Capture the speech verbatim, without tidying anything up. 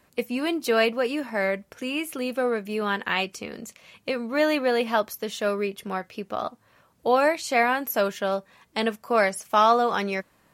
If you enjoyed what you heard, please leave a review on iTunes. It really, really helps the show reach more people. Or share on social, and of course, follow on your